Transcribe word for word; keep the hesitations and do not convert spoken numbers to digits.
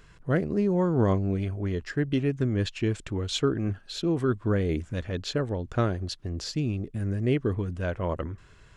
Rightly or wrongly, we attributed the mischief to a certain silver gray that had several times been seen in the neighborhood that autumn.